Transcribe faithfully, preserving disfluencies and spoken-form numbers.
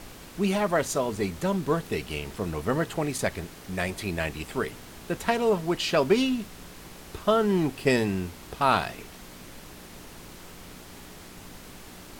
We have ourselves a dumb birthday game from November twenty-second, nineteen ninety-three, the title of which shall be Punkin Pie.